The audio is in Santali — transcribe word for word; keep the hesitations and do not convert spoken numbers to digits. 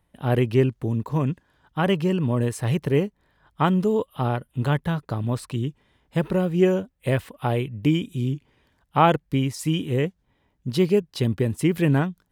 ᱟᱨᱮᱜᱮᱞ ᱯᱩᱱ ᱠᱷᱚᱱ ᱟᱨᱮᱜᱮᱞ ᱢᱚᱲᱮ ᱥᱟᱹᱦᱤᱛ ᱨᱮ ᱟᱱᱚᱱᱫᱚ ᱟᱨ Tata Kamsky ᱦᱮᱯᱨᱟᱣᱤᱭᱟᱹ F I D E R P C ᱮ ᱡᱮᱜᱮᱫ ᱪᱟᱢᱯᱤᱭᱚᱱᱥᱤᱯ ᱨᱮᱱᱟᱜ